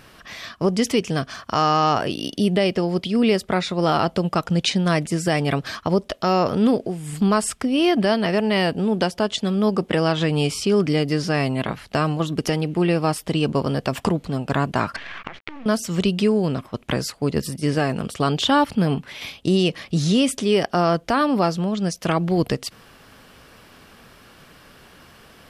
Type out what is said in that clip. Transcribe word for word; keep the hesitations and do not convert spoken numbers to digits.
Вот действительно, и до этого вот Юлия спрашивала о том, как начинать дизайнером. А вот, ну, в Москве, да, наверное, ну, достаточно много приложений сил для дизайнеров, да, может быть, они более востребованы там в крупных городах. А что у нас в регионах вот происходит с дизайном, с ландшафтным, и есть ли там возможность работать?